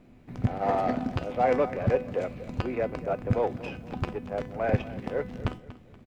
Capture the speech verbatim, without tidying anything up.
Uh, as I look at it, uh, we haven't got the votes. We didn't have them last year.